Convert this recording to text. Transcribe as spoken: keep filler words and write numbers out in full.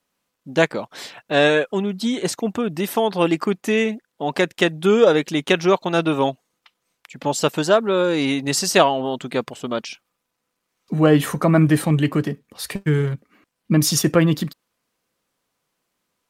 D'accord. Euh, on nous dit, est-ce qu'on peut défendre les côtés en quatre quatre deux avec les quatre joueurs qu'on a devant? Tu penses ça faisable et nécessaire en, en tout cas pour ce match? Ouais, il faut quand même défendre les côtés. Parce que même si c'est pas une équipe